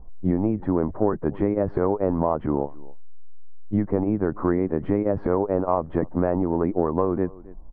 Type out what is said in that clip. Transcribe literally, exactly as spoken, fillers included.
you need to import the JSON module. You can either create a JSON object manually or load it,